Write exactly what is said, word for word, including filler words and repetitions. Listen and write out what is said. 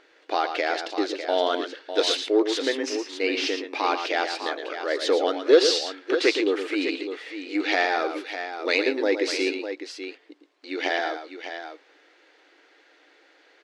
podcast is on the Sportsman's Nation Podcast Network, right? So on this particular feed, you have Landon Legacy, you have